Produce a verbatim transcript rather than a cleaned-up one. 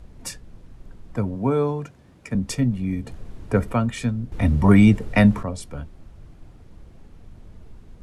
the world continued to function and breathe and prosper.